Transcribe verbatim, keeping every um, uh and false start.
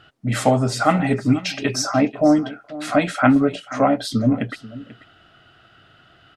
Before the sun had reached its high point, five hundred tribesmen appeared.